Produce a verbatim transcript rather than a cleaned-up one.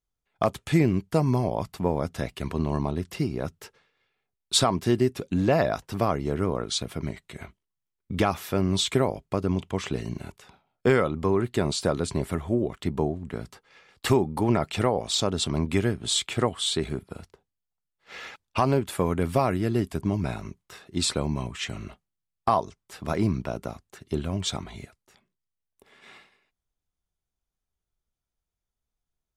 Att pynta mat var ett tecken på normalitet. Samtidigt lät varje rörelse för mycket. Gaffeln skrapade mot porslinet. Ölburken ställdes ner för hårt i bordet. Tuggorna krasade som en gruskross i huvudet. Han utförde varje litet moment i slow motion. Allt var inbäddat i långsamhet.